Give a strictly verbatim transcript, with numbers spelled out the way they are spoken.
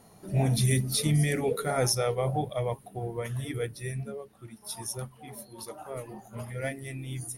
Mu gihe cy'imperuka hazabaho abakobanyi bagenda bakurikiza kwifuza kwabo kunyuranye n'iby'isi